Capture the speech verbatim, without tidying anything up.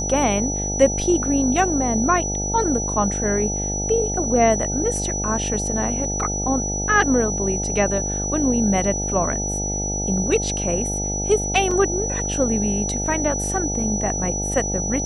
Again, the pea-green young man might, on the contrary, be aware that Mister Ashurst and I had got on admirably together when we met at Florence, in which case his aim would naturally be to find out something that might set the rich